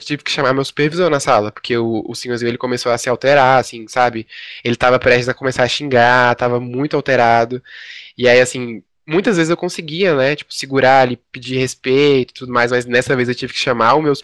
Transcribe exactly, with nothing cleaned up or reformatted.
tive que chamar meu supervisor na sala, porque o, o senhorzinho ele começou a se alterar, assim, sabe? Ele tava prestes a começar a xingar, tava muito alterado. E aí, assim, muitas vezes eu conseguia, né, tipo, segurar ali, pedir respeito e tudo mais, mas nessa vez eu tive que chamar o meu